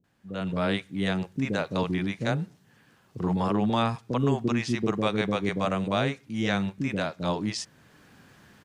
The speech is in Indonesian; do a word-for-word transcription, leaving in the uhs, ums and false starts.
dan baik yang tidak kau dirikan, rumah-rumah penuh berisi berbagai-bagai barang baik yang tidak kau isi.